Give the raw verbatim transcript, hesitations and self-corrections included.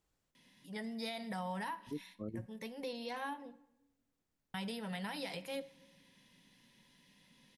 nhân gian đồ đó. Đúng rồi. Tao cũng tính đi á. Mày đi mà mày nói vậy cái